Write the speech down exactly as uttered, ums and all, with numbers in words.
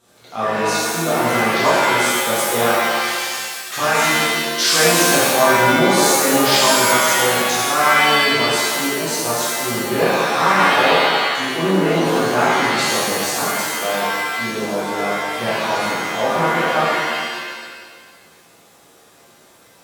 Aber das Coole an seinem Job ist, dass er quasi Trainings erfolgen muss, der muss schauen, was soll tragen, was cool ist, was cool wird, aber auch die Unmengen von Daten, die es dort jetzt hat, weil diese Leute verkaufen auch nachgebracht.